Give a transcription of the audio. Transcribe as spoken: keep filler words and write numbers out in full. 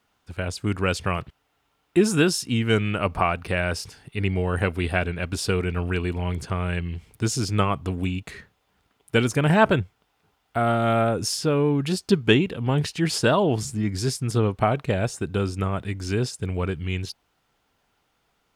the fast food restaurant. Is this even a podcast anymore? Have we had an episode in a really long time? This is not the week that it's going to happen. Uh, so just debate amongst yourselves the existence of a podcast that does not exist and what it means